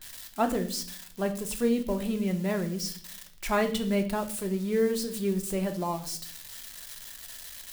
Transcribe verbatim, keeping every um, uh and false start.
Others, like the three Bohemian Marys, tried to make up for the years of youth they had lost.